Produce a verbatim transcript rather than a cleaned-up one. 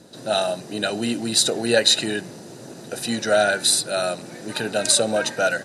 Um, you know, we we st- we executed a few drives. Um, we could have done so much better.